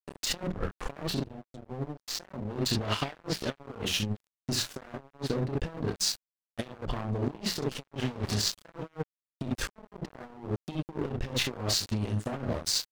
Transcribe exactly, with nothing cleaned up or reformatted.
timber crosses into rolling soundly to the highest elevation his flowers or dependents, and upon the least occasion of disturbance, he threw them down with equal impetuosity and violence.